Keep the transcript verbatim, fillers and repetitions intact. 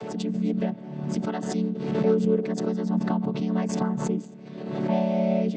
de vida. Se for assim, eu juro que as coisas vão ficar um pouquinho mais fáceis. É...